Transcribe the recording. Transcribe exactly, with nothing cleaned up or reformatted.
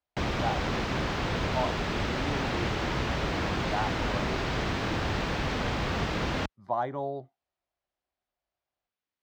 that ought to be that was vital